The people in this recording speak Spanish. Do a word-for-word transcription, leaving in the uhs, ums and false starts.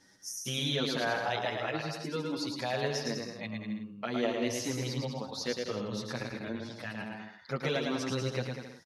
Sí, o sea, hay, hay varios estilos musicales en, en, vaya, en ese mismo concepto de música regional mexicana. Creo que las más clásicas